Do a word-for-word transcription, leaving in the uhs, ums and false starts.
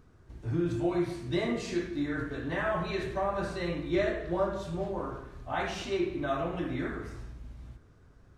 whose voice then shook the earth, but now he is promising, yet once more, I shake not only the earth,